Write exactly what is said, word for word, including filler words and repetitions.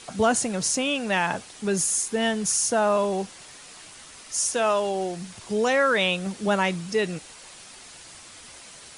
blessing of seeing that was then so, so glaring when I didn't.